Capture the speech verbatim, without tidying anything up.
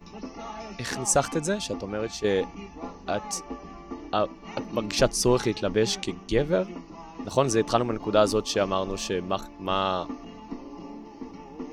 איך ניסחת את זה? שאת אומרת שאת את מרגישה צורך להתלבש כגבר? נכון? זה התחלנו מהנקודה הזאת שאמרנו שמה...